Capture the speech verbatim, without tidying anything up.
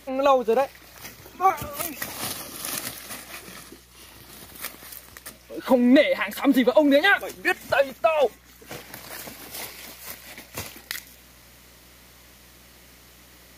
lâu rồi đấy. Không nể hàng xóm gì với ông đấy nhá. Mày biết tay tao.